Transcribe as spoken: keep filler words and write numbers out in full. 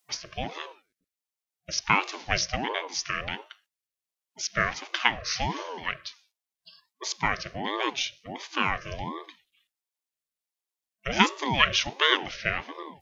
was upon him, a spirit of wisdom and understanding, a spirit of counsel and light, a spirit of knowledge and the fear of the Lord. And his delight shall be in the fear of the Lord.